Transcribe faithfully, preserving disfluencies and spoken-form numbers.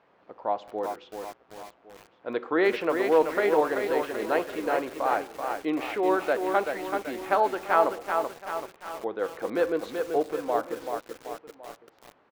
across borders. And the creation of the World Trade Organization in nineteen ninety-five ensured that countries would be held accountable for their commitments to open markets